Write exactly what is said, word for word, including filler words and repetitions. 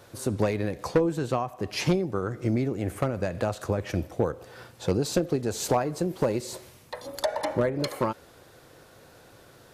It's the blade, and it closes off the chamber immediately in front of that dust collection port. So this simply just slides in place right in the front.